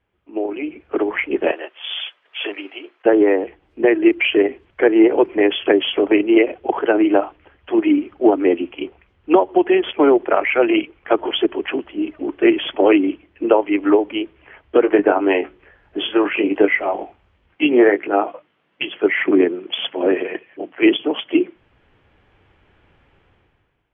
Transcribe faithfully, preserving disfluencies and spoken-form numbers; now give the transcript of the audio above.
Moli rušni venec. Se vidi, da je najlepše, kar je odnesla iz Slovenije, ohranila tudi v Ameriki. No, potem smo jo vprašali, kako se počuti v tej svoji novi vlogi prve dame Združenih držav. In je rekla, izvršujem svoje obveznosti.